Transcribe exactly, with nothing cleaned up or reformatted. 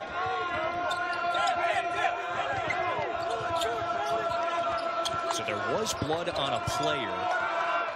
So there was blood on a player.